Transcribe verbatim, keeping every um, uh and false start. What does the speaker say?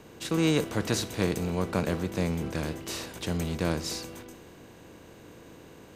Actually participate and work on everything that Germany does.